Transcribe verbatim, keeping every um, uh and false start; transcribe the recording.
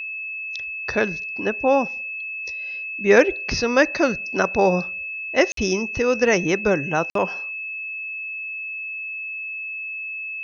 Køltne på. Bjørk som er køltna på, er fint til å dreie bølla av.